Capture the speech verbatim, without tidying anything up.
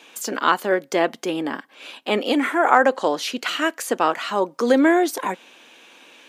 and author Deb Dana. And in her article, she talks about how glimmers are